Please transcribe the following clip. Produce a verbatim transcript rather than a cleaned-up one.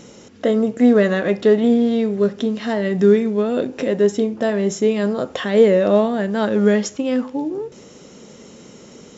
technically when I'm actually working hard and doing work at the same time as saying I'm not tired at all and not resting at home